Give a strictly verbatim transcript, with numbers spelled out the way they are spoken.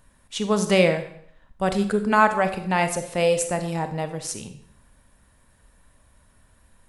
She was there, but he could not recognize a face that he had never seen.